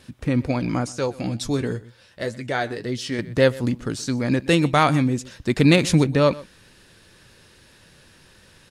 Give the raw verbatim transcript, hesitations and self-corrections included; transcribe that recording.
pinpointing myself on Twitter as the guy that they should definitely pursue. And the thing about him is the connection with Duck.